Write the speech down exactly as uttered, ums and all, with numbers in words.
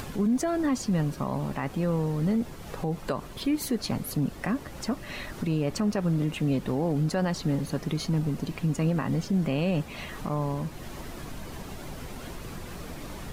운전하시면서 라디오는 더욱더 필수지 않습니까? 그렇죠? 우리 애청자분들 중에도 운전하시면서 들으시는 분들이 굉장히 많으신데 어,